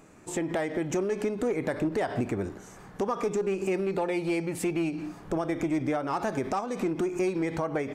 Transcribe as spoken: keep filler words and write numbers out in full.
Question টাইপের জন্য কিন্তু এটা কিন্তু অ্যাপ্লিকেবল। তোমাকে যদি এমনি ধরে এই যে এবিসিডি তোমাদেরকে যদি দেওয়া না থাকে তাহলে কিন্তু এই মেথড বা